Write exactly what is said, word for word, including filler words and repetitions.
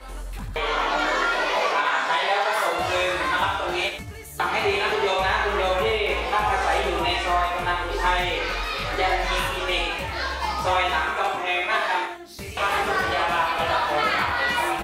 ใช้แล้วก็ส่งคืนนะครับตรงนี้ฟังให้ดีนะคุณโยมนะคุณโยมที่ท่านอาศัยอยู่ในซอยกำนันอุทัยยันมีคลินิกซอยหลังกำแพงหน้า